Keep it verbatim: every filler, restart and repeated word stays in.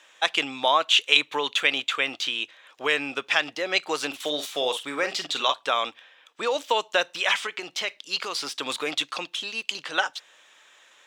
Back in March, April twenty twenty, when the pandemic was in full force, we went into lockdown, we all thought that the African tech ecosystem was going to completely collapse.